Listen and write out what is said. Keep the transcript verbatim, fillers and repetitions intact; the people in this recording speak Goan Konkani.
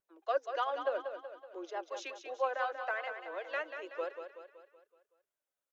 मुकोच गांवडळ म्हज्या कुशीक उबो रावन ताणें व्हडल्यान न्हयकर